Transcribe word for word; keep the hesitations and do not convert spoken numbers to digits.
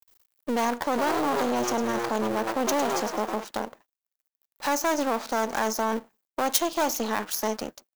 در کدام موقعیت مکانی و کجا اتفاق افتاد؟ پس از رخداد از آن با چه کسی حرف زدید؟